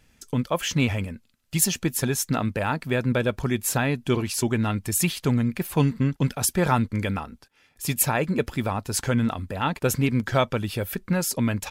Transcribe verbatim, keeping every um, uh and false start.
und auf Schnee hängen. Diese Spezialisten am Berg werden bei der Polizei durch sogenannte Sichtungen gefunden und Aspiranten genannt. Sie zeigen ihr privates Können am Berg, das neben körperlicher Fitness und mentaler